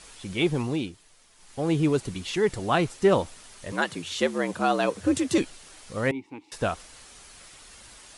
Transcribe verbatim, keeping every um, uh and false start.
She gave him leave, only he was to be sure to lie still, and not to shiver and call out "hoot toot toot" or any such stuff.